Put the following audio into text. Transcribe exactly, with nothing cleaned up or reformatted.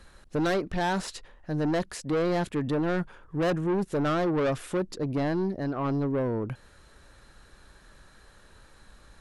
The night passed, and the next day after dinner, Red Ruth and I were afoot again and on the road.